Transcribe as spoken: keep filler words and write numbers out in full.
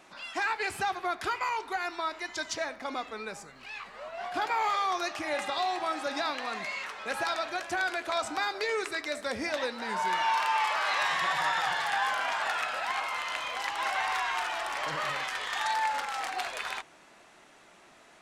Have yourself a fun. Come on, Grandma, get your chair and come up and listen. Come on, all the kids, the old ones, the young ones. Let's have a good time because my music is the healing music.